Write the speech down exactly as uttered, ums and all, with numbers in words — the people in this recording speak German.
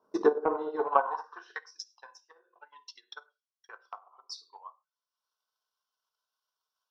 die der Familie humanistisch-existenziell orientierter Verfahren zuordnen.